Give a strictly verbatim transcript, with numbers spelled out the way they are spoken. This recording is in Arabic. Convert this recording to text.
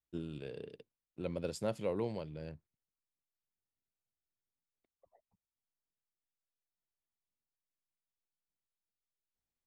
ال- لما درسناها في العلوم ولا ايه؟